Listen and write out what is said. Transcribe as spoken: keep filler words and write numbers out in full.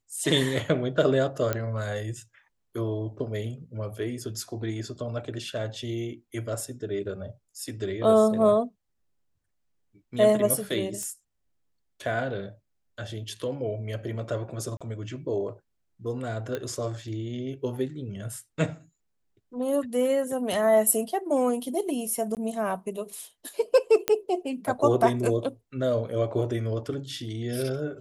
Sim, é muito aleatório, mas eu também, uma vez, eu descobri isso, tô naquele chá de Eva Cidreira, né? Cidreira, sei lá. Aham, Minha erva prima cidreira. fez. Cara, a gente tomou. Minha prima tava conversando comigo de boa. Do nada, eu só vi ovelhinhas. Meu Deus, ami- ah, é assim que é bom, hein? Que delícia, dormir rápido. Acordei Capotar. no outro. Não, eu acordei no outro dia